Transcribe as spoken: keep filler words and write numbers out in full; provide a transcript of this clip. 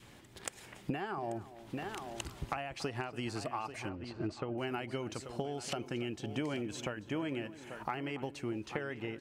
Now, now I actually have these as options, and so when I go to pull something into doing, to start doing it, I'm able to interrogate